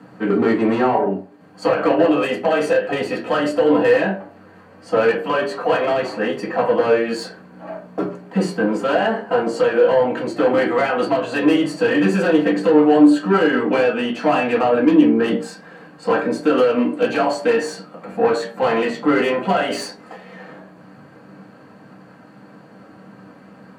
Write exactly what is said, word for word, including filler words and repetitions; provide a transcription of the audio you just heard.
bit of moving the arm. So I've got one of these bicep pieces placed on here, so it floats quite nicely to cover those pistons there, and so the arm can still move around as much as it needs to. This is only fixed on with one screw where the triangle of aluminium meets, so I can still um, adjust this before I finally screw it in place.